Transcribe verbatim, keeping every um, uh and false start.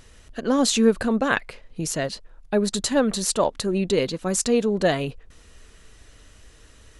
"At last you have come back," he said. "I was determined to stop till you did, if I stayed all day."